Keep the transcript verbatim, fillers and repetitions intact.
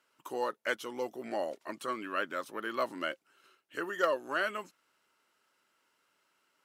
caught at your local mall. I'm telling you, right? That's where they love them at. Here we go. Random